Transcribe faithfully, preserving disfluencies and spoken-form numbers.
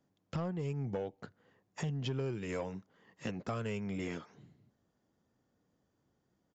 Tan Eng Bock, Angela Leong and Tan Eng Liang.